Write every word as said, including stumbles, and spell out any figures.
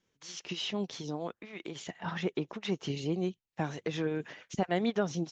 discussions qu'ils ont eues et ça alors j'ai écoute, j'étais gênée. Enfin, je ça m'a mis dans une